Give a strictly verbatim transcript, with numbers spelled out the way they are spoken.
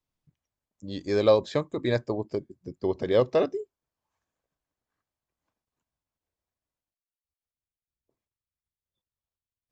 ¿Y, y de la adopción, qué opinas? ¿Te gusta- te, te gustaría adoptar a ti?